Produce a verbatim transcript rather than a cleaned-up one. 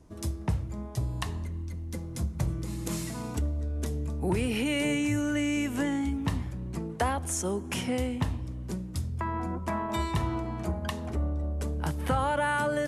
We hear you leaving, that's okay. I thought our